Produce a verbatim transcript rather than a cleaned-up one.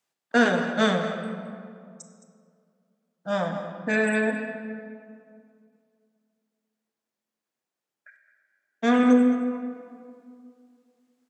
うんうんうん。へえ。うーん。